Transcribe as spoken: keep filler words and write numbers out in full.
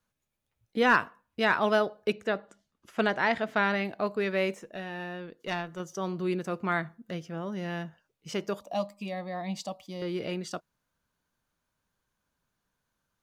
Ja, ja, alhoewel ik dat vanuit eigen ervaring ook weer weet, uh, ja, dat dan doe je het ook maar, weet je wel. Je, je zet toch elke keer weer een stapje, je ene stap